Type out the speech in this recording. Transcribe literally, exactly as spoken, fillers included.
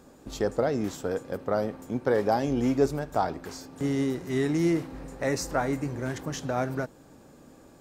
É para isso, é, é para empregar em ligas metálicas. E ele é extraído em grande quantidade no Brasil.